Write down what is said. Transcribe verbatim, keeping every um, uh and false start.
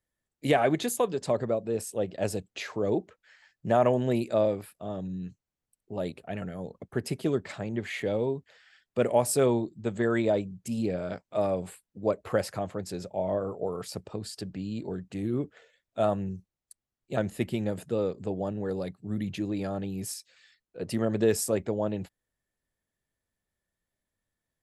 Yeah, I would just love to talk about this like as a trope, not only of um like, I don't know, a particular kind of show, but also the very idea of what press conferences are or are supposed to be or do. Um, yeah, I'm thinking of the the one where like Rudy Giuliani's, uh, do you remember this? Like the one in